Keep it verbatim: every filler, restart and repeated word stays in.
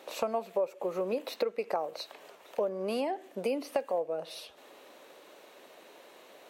són els boscos humits tropicals, on nia dins de coves.